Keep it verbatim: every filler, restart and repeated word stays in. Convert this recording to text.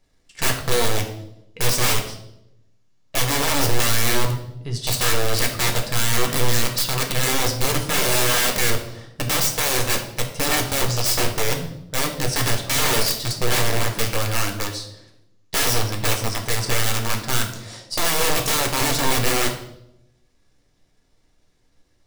struck home is like everyone's mind is just on music all the time, and you're, so you're in this beautiful area, and the best thing is that activity clubs is so big, right? It's like there's always just more and more things going on. There's dozens and dozens of things going on at one time. So I really feel like I'm just only doing